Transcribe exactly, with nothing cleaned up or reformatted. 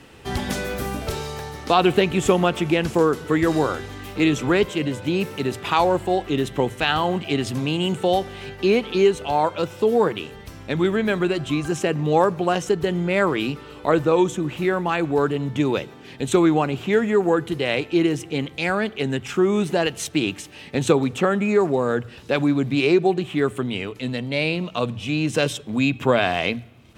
Father, thank you so much again for, for your word. It is rich, it is deep, it is powerful, it is profound, it is meaningful. It is our authority. And we remember that Jesus said, more blessed than Mary are those who hear my word and do it. And so we want to hear your word today. It is inerrant in the truths that it speaks. And so we turn to your word that we would be able to hear from you. In the name of Jesus, we pray.